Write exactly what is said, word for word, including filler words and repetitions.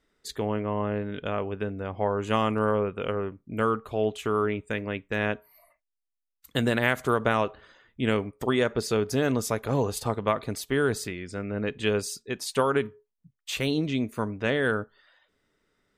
going on uh, within the horror genre or, the, or nerd culture or anything like that. And then after about, you know, three episodes in, it's like, oh, let's talk about conspiracies. And then it just, it started changing from there.